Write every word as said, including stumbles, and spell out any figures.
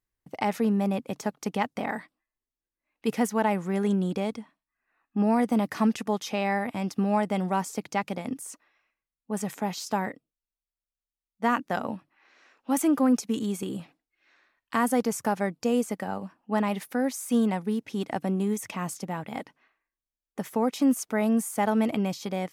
with every minute it took to get there. Because what I really needed, more than a comfortable chair and more than rustic decadence, was a fresh start. That, though, wasn't going to be easy, as I discovered days ago when I'd first seen a repeat of a newscast about it. The Fortune Springs Settlement Initiative